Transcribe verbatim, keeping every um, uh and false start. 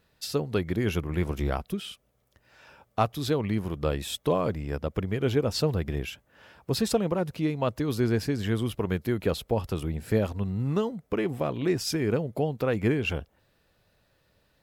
são da igreja do livro de Atos. Atos é o livro da história da primeira geração da igreja. Você está lembrado que em Mateus dezesseis Jesus prometeu que as portas do inferno não prevalecerão contra a igreja?